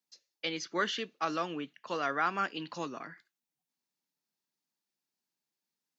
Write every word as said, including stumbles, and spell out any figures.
and is worshipped along with Kolarama in Kolar.